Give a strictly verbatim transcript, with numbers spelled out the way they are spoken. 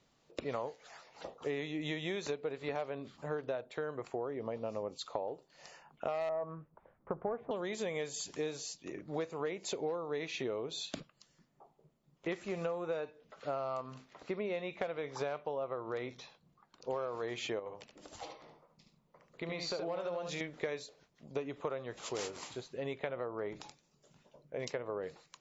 you know, you, you use it, but if you haven't heard that term before, you might not know what it's called. Um, proportional reasoning is is with rates or ratios. If you know that, um, give me any kind of example of a rate or a ratio. Give me some, one of the ones you guys that you put on your quiz. Just any kind of a rate. Any kind of a rate.